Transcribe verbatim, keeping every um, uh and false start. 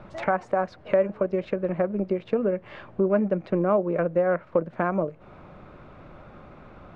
trust us, caring for their children, helping their children. We want them to know we are there for the family.